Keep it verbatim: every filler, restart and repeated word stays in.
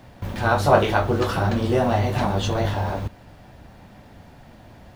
ครับสวัสดีครับคุณลูกค้ามีเรื่องอะไรให้ทางเราช่วยครับ